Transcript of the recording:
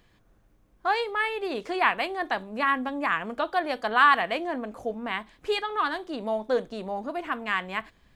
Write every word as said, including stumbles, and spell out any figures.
เฮ้ยไม่ดิคืออยากได้เงินแต่งานบางอย่างมันก็กระเรียกกระลาดอะได้เงินมันคุ้มไหมพี่ต้องนอนตั้งกี่โมงตื่นกี่โมงเพื่อไปทำงานเนี้ย